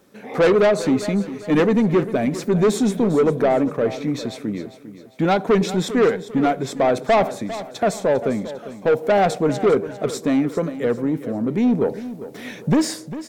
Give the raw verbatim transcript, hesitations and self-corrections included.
Pray without ceasing, and everything give thanks, for this is the will of God in Christ Jesus for you. Do not quench the Spirit. Do not despise prophecies. Test all things. Hold fast what is good. Abstain from every form of evil. This,